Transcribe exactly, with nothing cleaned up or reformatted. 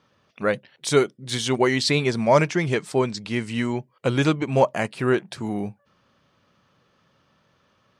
Right. So, so what you're saying is monitoring headphones give you a little bit more accurate to